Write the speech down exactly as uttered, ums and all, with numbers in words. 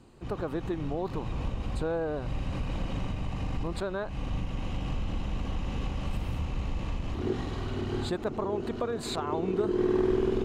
Che avete in moto, cioè non ce n'è. Siete pronti per il sound?